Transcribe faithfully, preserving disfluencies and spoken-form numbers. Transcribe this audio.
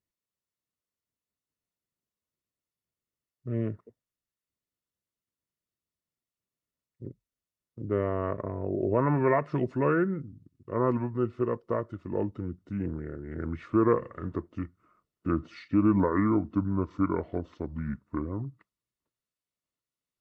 إمم. ده آه، وأنا ما بالعبش أوفلاين. أنا اللي ببني الفرقة بتاعتي في الألتيميت تيم، يعني هي مش فرق، أنت بت- بتشتري اللعيبة وتبني فرقة خاصة بيك، فاهم؟